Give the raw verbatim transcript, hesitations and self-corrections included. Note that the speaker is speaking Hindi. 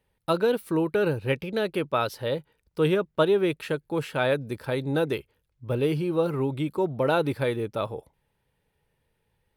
अगर फ़्लोटर रेटिना के पास है, तो यह पर्यवेक्षक को शायद दिखाई न दे, भले ही वह रोगी को बड़ा दिखाई देता हो।